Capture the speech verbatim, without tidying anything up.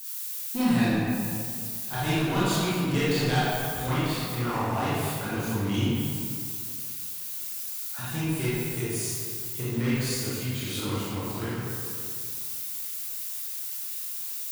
Yeah. And I think once we can get to that point in our life, I know for me, I think it it's it makes the future so much more clear.